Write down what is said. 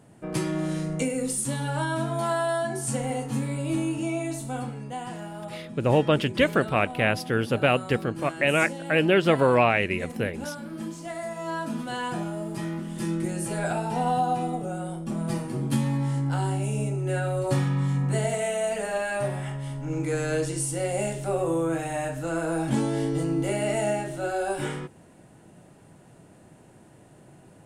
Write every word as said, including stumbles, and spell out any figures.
If someone said three years from now, with a whole bunch of different podcasters about different po- and I and there's a variety of things. You said forever and ever.